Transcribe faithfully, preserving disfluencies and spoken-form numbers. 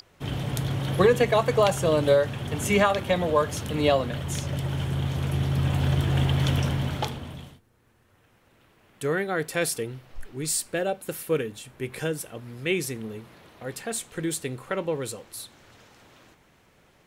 We're going to take off the glass cylinder and see how the camera works in the elements. During our testing, we sped up the footage because, amazingly, our tests produced incredible results.